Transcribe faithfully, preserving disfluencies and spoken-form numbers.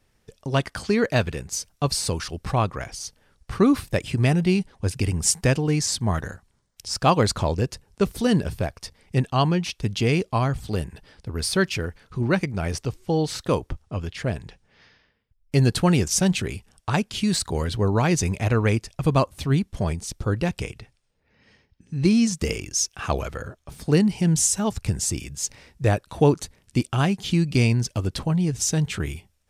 like clear evidence of social progress, proof that humanity was getting steadily smarter. Scholars called it the Flynn effect, in homage to J R Flynn, the researcher who recognized the full scope of the trend. In the twentieth century, I Q scores were rising at a rate of about three points per decade. These days, however, Flynn himself concedes that, quote, the I Q gains of the twentieth century